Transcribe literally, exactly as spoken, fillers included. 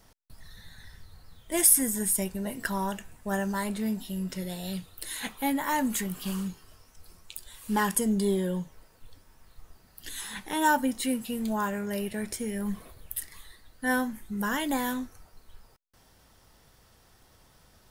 This is a segment called What Am I Drinking Today? And I'm drinking Mountain Dew. And I'll be drinking water later too. Well, bye now.